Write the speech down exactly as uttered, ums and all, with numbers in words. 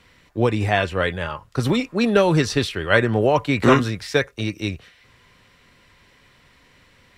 what he has right now? Because we, we know his history, right? In Milwaukee, he comes, mm-hmm. he, he,